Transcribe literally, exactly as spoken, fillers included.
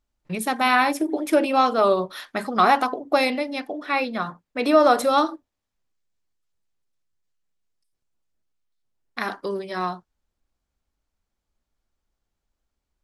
Đến Sapa ấy chứ cũng chưa đi bao giờ. Mày không nói là tao cũng quên đấy, nghe cũng hay nhở. Mày đi bao giờ chưa? À ừ nhờ.